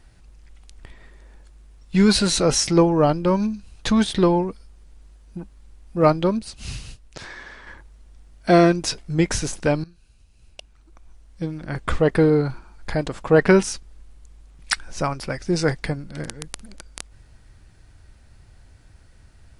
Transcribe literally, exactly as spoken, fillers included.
uses a slow random, two slow randoms, and mixes them in a crackle, kind of crackles. Sounds like this. I can uh,